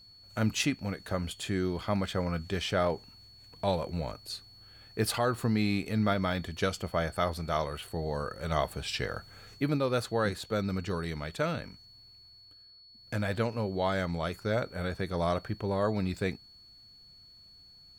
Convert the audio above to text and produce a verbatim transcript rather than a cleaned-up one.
I'm cheap when it comes to how much I want to dish out all at once. It's hard for me in my mind to justify one thousand dollars for an office chair, even though that's where I spend the majority of my time. And I don't know why I'm like that, and I think a lot of people are when you think,